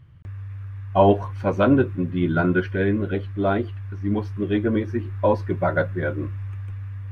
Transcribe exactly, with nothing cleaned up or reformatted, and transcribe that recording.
Auch versandeten die Landestellen recht leicht, sie mussten regelmäßig ausgebaggert werden.